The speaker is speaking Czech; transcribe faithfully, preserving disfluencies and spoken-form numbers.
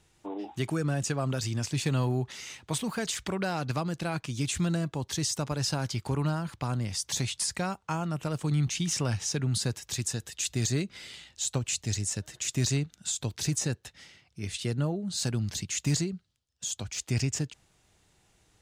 Děkujeme, ať se vám daří, naslyšenou. Posluchač prodá dva metráky ječmene po tři sta padesáti korunách, pán je z Třešťska a na telefonním čísle sedm set třicet čtyři, sto čtyřicet čtyři, sto třicet. Ještě jednou sedm tři čtyři, sto čtyřicet.